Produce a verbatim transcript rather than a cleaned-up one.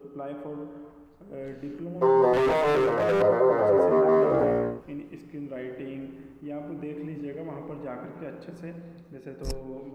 apply for uh, diploma in screen writing, या आप देख लीजिएगा वहाँ पर जाकर के अच्छे से, जैसे तो